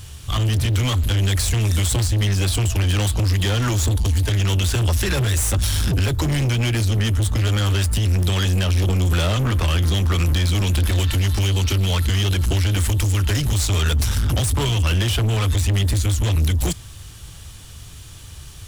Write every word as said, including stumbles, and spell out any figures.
Invité demain à une action de sensibilisation sur les violences conjugales au centre hospitalier Nord de Sèvres a fait la messe. La commune de Nueil-les-Aubiers est plus que jamais investie dans les énergies renouvelables. Par exemple, des zones ont été retenues pour éventuellement accueillir des projets de photovoltaïque au sol. En sport, les Chamois ont la possibilité ce soir de